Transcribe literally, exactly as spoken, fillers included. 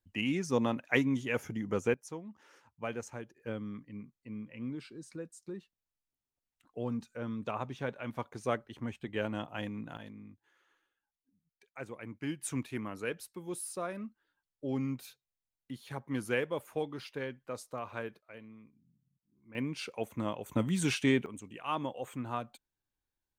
Idee, sondern eigentlich eher für die Übersetzung, weil das halt ähm, in, in Englisch ist letztlich. Und ähm, da habe ich halt einfach gesagt, ich möchte gerne ein, ein, also ein Bild zum Thema Selbstbewusstsein. Und ich habe mir selber vorgestellt, dass da halt ein Mensch auf einer, auf einer Wiese steht und so die Arme offen hat